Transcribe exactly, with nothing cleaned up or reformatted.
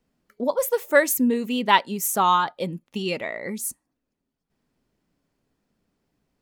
What was the first movie that you saw in theaters?